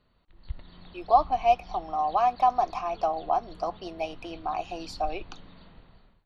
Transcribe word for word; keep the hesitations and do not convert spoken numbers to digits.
如果佢喺銅鑼灣金文泰道搵唔到便利店買汽水